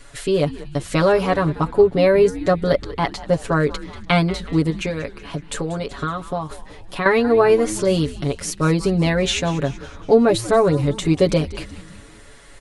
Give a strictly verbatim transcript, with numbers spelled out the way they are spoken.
fear, the fellow had unbuckled Mary's doublet at the throat, and, with a jerk, had torn it half off, carrying away the sleeve and exposing Mary's shoulder, almost throwing her to the deck.